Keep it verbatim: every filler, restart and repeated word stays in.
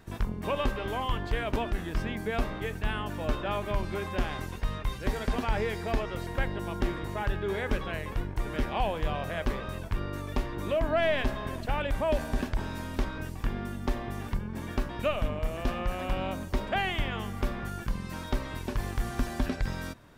Pull up the lawn chair, buckle your seatbelt, and get down for a doggone good time. They're going to come out here and cover the spectrum of music, try to do everything to make all y'all happy. Little Red, Charlie Pope. The